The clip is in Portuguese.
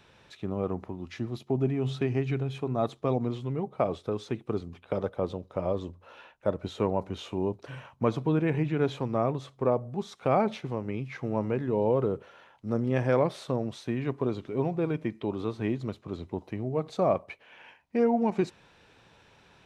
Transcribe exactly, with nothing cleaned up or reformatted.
que não eram produtivos poderiam ser redirecionados, pelo menos no meu caso, tá? Eu sei que, por exemplo, que cada caso é um caso, cada pessoa é uma pessoa, mas eu poderia redirecioná-los para buscar ativamente uma melhora na minha relação. Seja, por exemplo, eu não deletei todas as redes, mas, por exemplo, eu tenho o WhatsApp. Eu, uma vez